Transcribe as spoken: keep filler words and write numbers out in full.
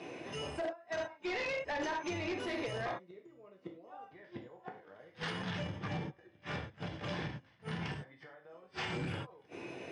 So, am I getting it? I'm not getting a ticket, right? I can give you one if you want. Yeah, if you open it, right? Have you tried those? No.